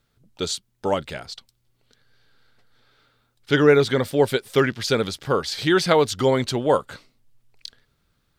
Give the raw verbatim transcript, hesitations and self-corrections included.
this broadcast. Figueiredo's going to forfeit thirty percent of his purse. Here's how it's going to work.